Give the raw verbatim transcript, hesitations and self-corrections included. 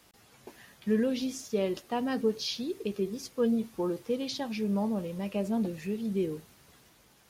Le logiciel Tamagotchi était disponible pour le téléchargement dans les magasins de jeux vidéo.